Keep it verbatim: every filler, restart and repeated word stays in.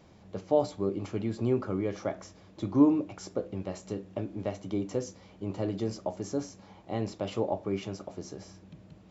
The force will introduce new career tracks to groom expert investi- investigators, intelligence officers, and special operations officers.